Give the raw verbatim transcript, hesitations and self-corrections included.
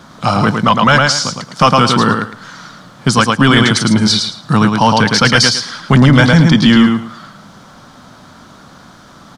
uh, with Malcolm X. Like, I thought those were, he's like really interested in his early politics. I guess when you met him, did you